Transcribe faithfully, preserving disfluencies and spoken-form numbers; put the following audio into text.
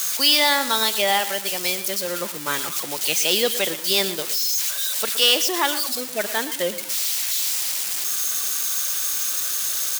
cuidan van a quedar prácticamente solo los humanos, como que se ha ido perdiendo, porque eso es algo muy importante.